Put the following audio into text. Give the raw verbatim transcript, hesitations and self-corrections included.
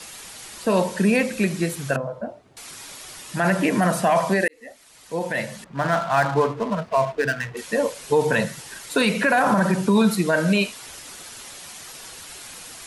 So create click చేసిన తర్వాత మనకి మన సాఫ్ట్వేర్ అయితే ఓపెన్ అయింది. మన ఆర్ట్ బోర్డ్తో మన సాఫ్ట్వేర్ అనేది అయితే ఓపెన్ అయింది. సో ఇక్కడ మనకి టూల్స్ ఇవన్నీ